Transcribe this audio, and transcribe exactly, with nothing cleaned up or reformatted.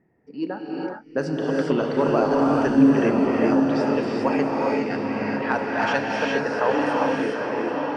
تقيلة، لازم تحط في الاعتبار بقى إن أنت تجيب ترند أو تستلف واحد يعني حد عشان تثبت الحواجز العرضية.